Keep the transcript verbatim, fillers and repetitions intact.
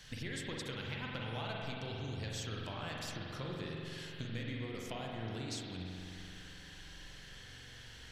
Here's what's going to happen. A lot of people who have survived through COVID, who maybe wrote a five-year lease when